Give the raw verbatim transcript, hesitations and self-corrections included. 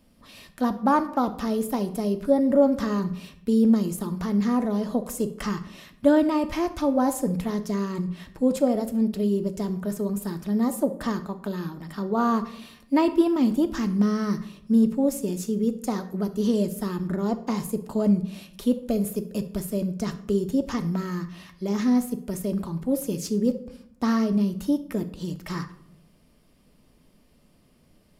กลับบ้านปลอดภัยใส่ใจเพื่อนร่วมทางปีใหม่สองพันห้าร้อยหกสิบค่ะโดยนายแพทย์ทวัชสุนทราจารย์ผู้ช่วยรัฐมนตรีประจำกระทรวงสาธารณสุขค่ะก็กล่าวนะคะว่าในปีใหม่ที่ผ่านมามีผู้เสียชีวิตจากอุบัติเหตุสามร้อยแปดสิบคนคิดเป็น สิบเอ็ดเปอร์เซ็นต์ จากปีที่ผ่านมาและ ห้าสิบเปอร์เซ็นต์ ของผู้เสียชีวิตตายในที่เกิดเหตุค่ะ